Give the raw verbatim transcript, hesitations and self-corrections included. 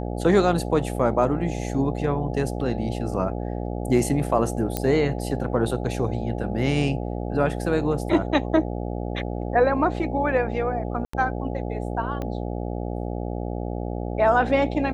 Só jogar no Spotify barulho de chuva que já vão ter as playlists lá. E aí você me fala se deu certo, se atrapalhou sua cachorrinha também. Mas eu acho que você vai gostar. Ela é uma figura, viu? Quando tá com tempestade, ela vem aqui na